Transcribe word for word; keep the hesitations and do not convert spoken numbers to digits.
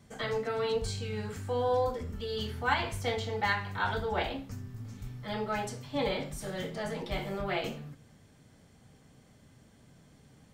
I'm going to fold the fly extension back out of the way, and I'm going to pin it so that it doesn't get in the way.